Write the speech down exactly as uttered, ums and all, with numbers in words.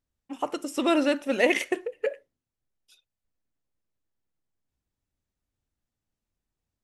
محطة السوبر جيت في الاخر.